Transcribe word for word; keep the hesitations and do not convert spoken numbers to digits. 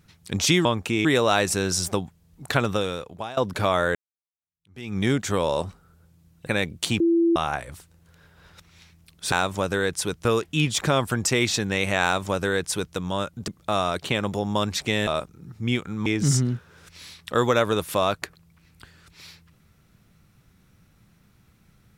And G-Monkey realizes is the kind of the wild card, being neutral, gonna keep alive. So have, whether it's with the, each confrontation they have, whether it's with the uh, Cannibal Munchkin, uh, mutant mm-hmm. or whatever the fuck.